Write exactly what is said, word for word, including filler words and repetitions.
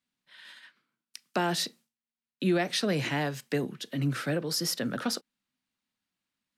But you actually have built an incredible system across